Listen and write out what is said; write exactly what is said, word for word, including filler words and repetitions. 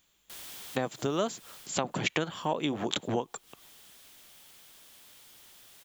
Nevertheless, some questioned how it would work.